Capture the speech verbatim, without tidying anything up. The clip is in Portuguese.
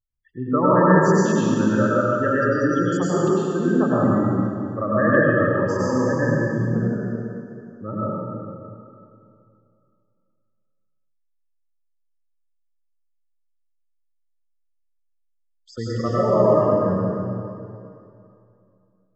Então, é nesse sentido, né? Que às vezes a gente sabe que o que caminho para a média da população é muito grande. Né? Sem trabalhar.